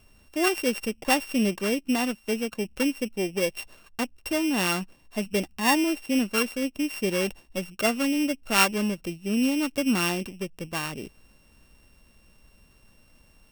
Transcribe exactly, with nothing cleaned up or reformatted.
forces to question the great metaphysical principle which, up till now, has been almost universally considered as governing the problem of the union of the mind with the body.